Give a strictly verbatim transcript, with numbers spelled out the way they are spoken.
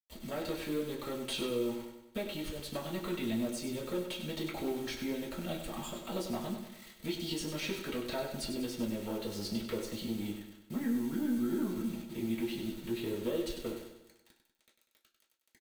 weiterführen, ihr könnt äh, mehr Keyframes machen, ihr könnt die länger ziehen, ihr könnt mit den Kurven spielen, ihr könnt einfach alles machen. Wichtig ist immer Shift gedrückt halten, zumindest wenn ihr wollt, dass es nicht plötzlich irgendwie, irgendwie durch, durch die Welt äh,